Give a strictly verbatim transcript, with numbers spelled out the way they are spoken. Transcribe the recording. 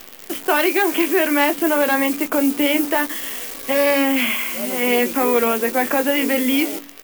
Storico anche per me, sono veramente contenta, è, è favoloso, è qualcosa di bellissimo.